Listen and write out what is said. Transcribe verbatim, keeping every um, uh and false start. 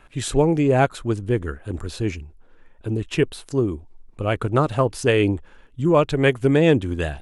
He swung the axe with vigor and precision, and the chips flew, but I could not help saying, "You ought to make the man do that."